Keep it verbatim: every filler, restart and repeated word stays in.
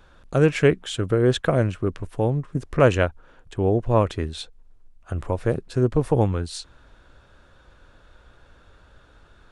Other tricks of various kinds were performed with pleasure to all parties, and profit to the performers.